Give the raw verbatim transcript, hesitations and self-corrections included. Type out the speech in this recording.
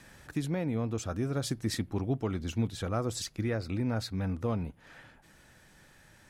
Κτισμένη όντως αντίδραση της Υπουργού Πολιτισμού της Ελλάδος, της κυρίας Λίνας Μενδώνη.